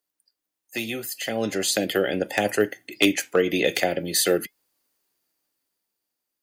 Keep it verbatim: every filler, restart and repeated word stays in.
The Youth Challenger Center and the Patrick H. Brady Academy serve youth.